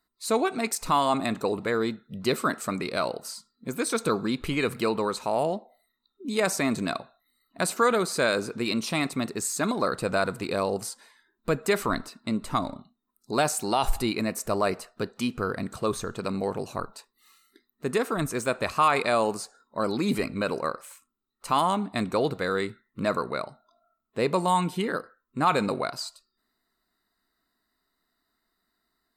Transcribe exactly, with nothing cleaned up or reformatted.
So what makes Tom and Goldberry different from the elves? Is this just a repeat of Gildor's Hall? Yes and no. As Frodo says, the enchantment is similar to that of the elves, but different in tone. Less lofty in its delight, but deeper and closer to the mortal heart. The difference is that the High Elves are leaving Middle-earth. Tom and Goldberry never will. They belong here, not in the West.